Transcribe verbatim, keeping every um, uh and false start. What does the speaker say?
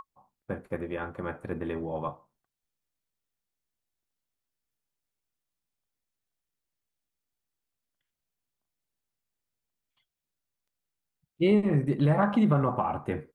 perché devi anche mettere delle uova. E le arachidi vanno a parte.